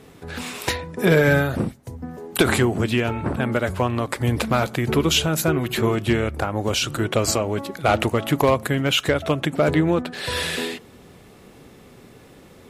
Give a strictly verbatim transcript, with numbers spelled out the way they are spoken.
E, tök jó, hogy ilyen emberek vannak, mint Márti Torosházán, úgyhogy támogassuk őt azzal, hogy látogatjuk a Könyveskert Antikváriumot.